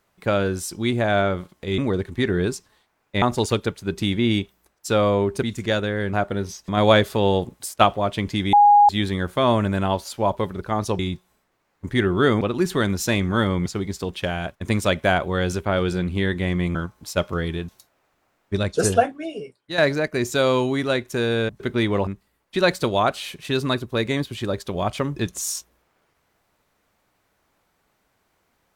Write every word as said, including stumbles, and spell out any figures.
because we have a where the computer is, and console's hooked up to the T V. So to be together and happen is my wife will stop watching T V using her phone, and then I'll swap over to the console the computer room, but at least we're in the same room so we can still chat and things like that. Whereas if I was in here gaming or separated, we like just to, like me. Yeah, exactly. So we like to typically what she likes to watch. She doesn't like to play games, but she likes to watch them. It's